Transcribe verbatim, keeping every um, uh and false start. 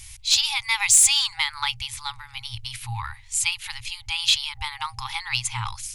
She had never seen men like these lumbermen eat before, save for the few days she had been at Uncle Henry's house.